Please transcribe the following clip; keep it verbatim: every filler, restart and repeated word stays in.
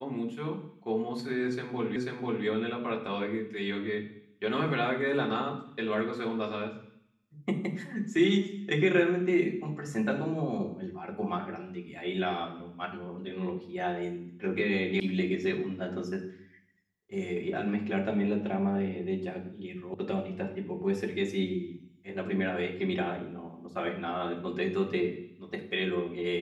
Mucho cómo se desenvolvió, desenvolvió en el apartado de que te digo que yo no me esperaba que de la nada el barco se hunda, ¿sabes? Sí, es que realmente nos presenta como el barco más grande que hay, la no- más nueva tecnología, de, creo que es posible que se hunda. Entonces, eh, y al mezclar también la trama de, de Jack y Rose, protagonistas, tipo, puede ser que si es la primera vez que miras y no, no sabes nada del contexto, te, no te espere lo que